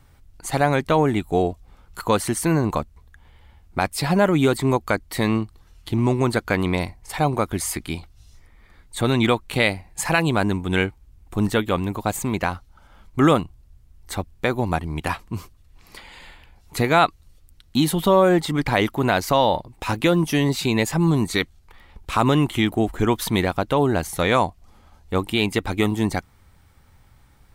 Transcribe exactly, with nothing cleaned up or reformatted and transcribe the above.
사랑을 떠올리고 그것을 쓰는 것, 마치 하나로 이어진 것 같은 김몽곤 작가님의 사랑과 글쓰기. 저는 이렇게 사랑이 많은 분을 본 적이 없는 것 같습니다. 물론 저 빼고 말입니다. 제가 이 소설집을 다 읽고 나서 박연준 시인의 산문집 밤은 길고 괴롭습니다가 떠올랐어요. 여기에 이제 박연준 작